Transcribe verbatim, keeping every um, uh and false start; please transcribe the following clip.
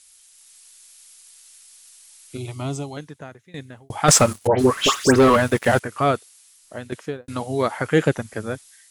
لماذا وأنت تعرفين أنه حصل وهو شخص كذا وعندك اعتقاد وعندك فعل أنه هو حقيقة كذا،